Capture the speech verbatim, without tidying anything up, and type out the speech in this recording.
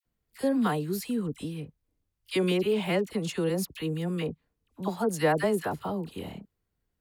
پھر مایوسی ہوتی ہے کہ میرے ہیلتھ انشورنس پریمیم میں بہت زیادہ اضافہ ہو گیا ہے۔